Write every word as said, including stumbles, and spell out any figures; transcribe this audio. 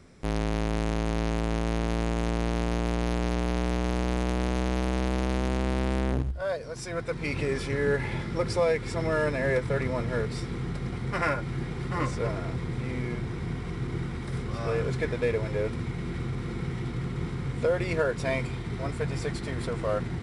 Alright, let's see what the peak is here. Looks like somewhere in the area of thirty-one hertz. Let's, uh, view, display. Let's get the data windowed. thirty hertz, Hank. one fifty-six point two so far.